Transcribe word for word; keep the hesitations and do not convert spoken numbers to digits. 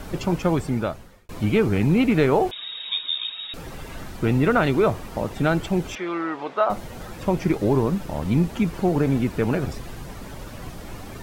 청취하고 있습니다. 이게 웬일이래요? 웬일은 아니고요. 어, 지난 청취율보다 청취율이 오른 어, 인기 프로그램이기 때문에 그렇습니다.